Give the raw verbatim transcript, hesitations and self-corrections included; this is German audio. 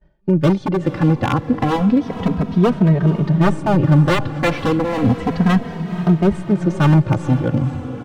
welche dieser Kandidaten eigentlich auf dem Papier von ihren Interessen, ihren Wertvorstellungen et cetera am besten zusammenpassen würden.